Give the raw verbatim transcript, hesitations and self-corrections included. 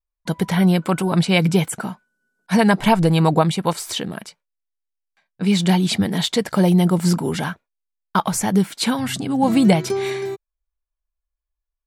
To pytanie poczułam się jak dziecko, ale naprawdę nie mogłam się powstrzymać. Wjeżdżaliśmy na szczyt kolejnego wzgórza, a osady wciąż nie było widać.